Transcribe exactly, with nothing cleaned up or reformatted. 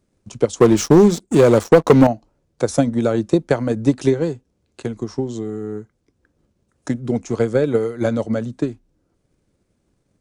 tu perçois les choses, et à la fois comment ta singularité permet d'éclairer quelque chose euh, que, dont tu révèles la normalité.